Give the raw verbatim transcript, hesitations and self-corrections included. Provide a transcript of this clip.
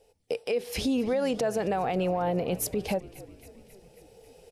if he really doesn't know anyone, it's because